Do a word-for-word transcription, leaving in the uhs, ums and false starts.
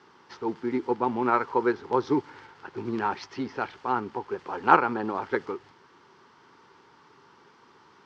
Vstoupili oba monarchové z vozu a tu mi náš císař pán poklepal na rameno a řekl: